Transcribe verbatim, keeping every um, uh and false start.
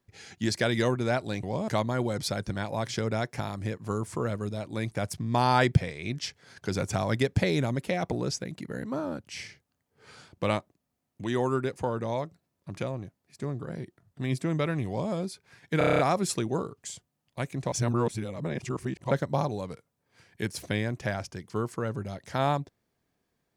You just got to go over to that link what? on my website, the matt lock show dot com, hit Verve Forever, that link. That's my page because that's how I get paid. I'm a capitalist. Thank you very much. But uh, we ordered it for our dog. I'm telling you, he's doing great. I mean, he's doing better than he was. It obviously works. I can talk to him. I'm going to answer for a second bottle of it. It's fantastic. verve forever dot com.